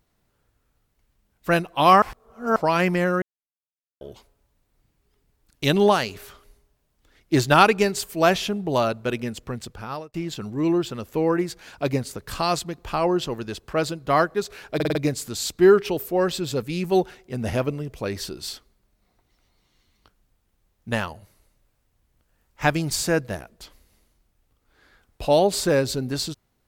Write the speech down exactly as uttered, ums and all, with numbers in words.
Friend, our primary goal in life is not against flesh and blood, but against principalities and rulers and authorities, against the cosmic powers over this present darkness, against the spiritual forces of evil in the heavenly places. Now, having said that, Paul says, and this is